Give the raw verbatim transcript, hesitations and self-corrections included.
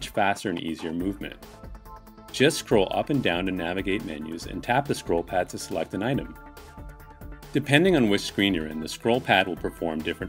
faster and easier movement. Just scroll up and down to navigate menus and tap the scroll pad to select an item. Depending on which screen you're in, the scroll pad will perform different